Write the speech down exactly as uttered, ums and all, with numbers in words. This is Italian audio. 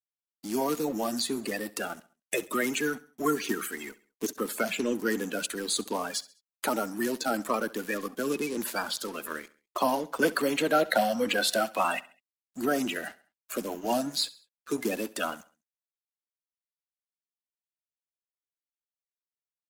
You're the ones who get it done. At Grainger, we're here for you with professional-grade industrial supplies. Count on real-time product availability and fast delivery. Call, click Grainger dot com or just stop by. Grainger, for the ones who get it done.